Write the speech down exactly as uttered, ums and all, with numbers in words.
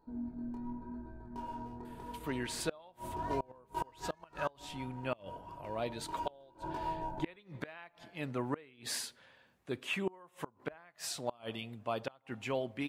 for yourself or for someone else you know, all right, is called Getting Back in the Race, The Cure for Backsliding by Doctor Joel Beeke.